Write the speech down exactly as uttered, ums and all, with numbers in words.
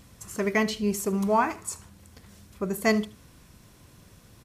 So we're going to use some white for the centre.